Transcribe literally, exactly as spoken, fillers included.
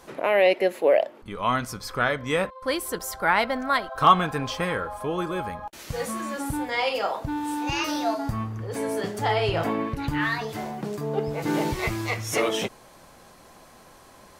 Alright, go for it. You aren't subscribed yet? Please subscribe and like. Comment and share. Fully Living. This is a snail. Snail. This is a tail. Tail. So she